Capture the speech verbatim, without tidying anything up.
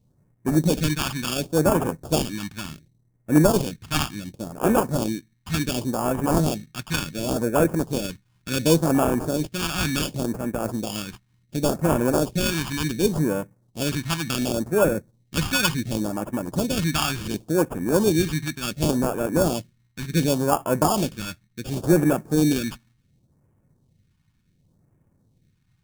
Did you put ten thousand dollars for it? That was a son I'm playing. I mean, that was a pattern I'm playing. I'm not paying ten thousand dollars, and I have a kid, I have a wife and a kid, and they're both on my insurance plan. I'm not paying ten thousand dollars for that plan. And when I was paying as an individual, I wasn't covered by my employer. I still wasn't paying that much money. ten thousand dollars is a fortune. The only reason people are paying that right now is because of Obamacare, which has driven up premiums